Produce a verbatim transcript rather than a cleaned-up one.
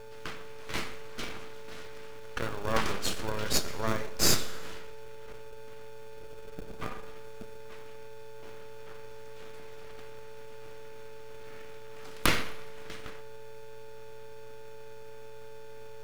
Gotta rub those fluorescent lights.